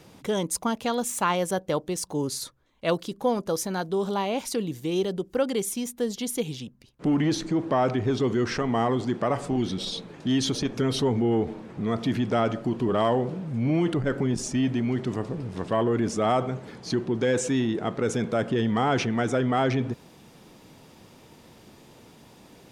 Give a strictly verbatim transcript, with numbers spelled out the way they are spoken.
marcantes com aquelas saias até o pescoço. É o que conta o senador Laércio Oliveira, do Progressistas de Sergipe. Por isso que o padre resolveu chamá-los de parafusos. E isso se transformou numa atividade cultural muito reconhecida e muito valorizada. Se eu pudesse apresentar aqui a imagem, mas a imagem